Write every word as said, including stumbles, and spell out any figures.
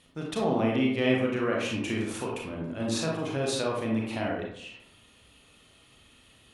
The tall lady gave a direction to the footman and settled herself in the carriage.